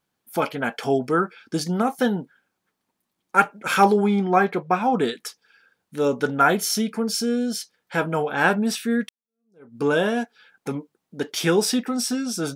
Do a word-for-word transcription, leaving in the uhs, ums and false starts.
fucking October. There's nothing Halloween-like about it. The the night sequences have no atmosphere to them. They're bleh. The the kill sequences, there's